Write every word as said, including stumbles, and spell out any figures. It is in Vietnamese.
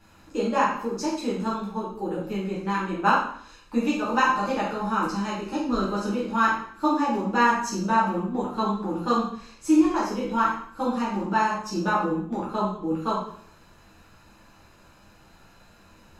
Tiến Đạt, phụ trách truyền thông Hội Cổ động viên Việt Nam miền Bắc. Quý vị và các bạn có thể đặt câu hỏi cho hai vị khách mời qua số điện thoại không hai bốn ba chín ba bốn một không bốn không. Xin nhắc lại số điện thoại không hai bốn ba chín ba bốn một không bốn không.